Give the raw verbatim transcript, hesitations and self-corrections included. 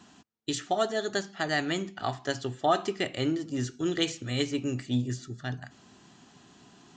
Ich fordere das Parlament auf, das sofortige Ende dieses unrechtmäßigen Krieges zu verlangen.